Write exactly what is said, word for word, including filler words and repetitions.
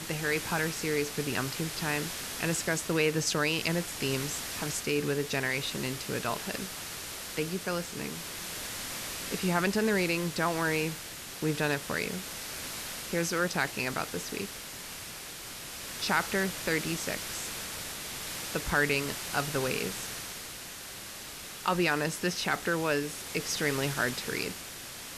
the Harry Potter series for the umpteenth time and discuss the way the story and its themes have stayed with a generation into adulthood. Thank you for listening. If you haven't done the reading, don't worry, we've done it for you. Here's what we're talking about this week. Chapter thirty-six, The Parting of the Ways. I'll be honest, this chapter was extremely hard to read.